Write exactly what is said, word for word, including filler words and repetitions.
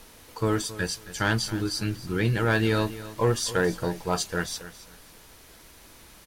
Occurs as translucent green radial or spherical clusters.